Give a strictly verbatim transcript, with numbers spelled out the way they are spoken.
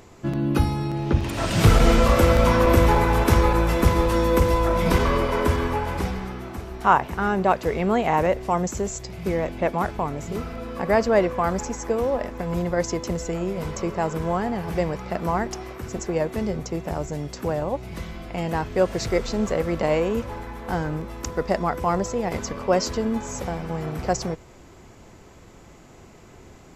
Hi, I'm Doctor Emily Abbott, pharmacist here at Petmart Pharmacy. I graduated pharmacy school from the University of Tennessee in two thousand one, and I've been with Petmart since we opened in two thousand twelve. And I fill prescriptions every day um, for Petmart Pharmacy. I answer questions uh, when customers